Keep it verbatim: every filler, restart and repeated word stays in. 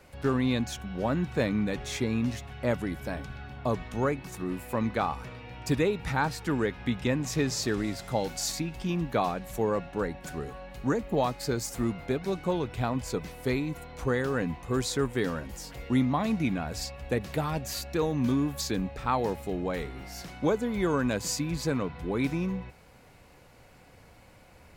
experienced one thing that changed everything, a breakthrough from God. Today, Pastor Rick begins his series called Seeking God for a Breakthrough. Rick walks us through biblical accounts of faith, prayer, and perseverance, reminding us that God still moves in powerful ways. Whether you're in a season of waiting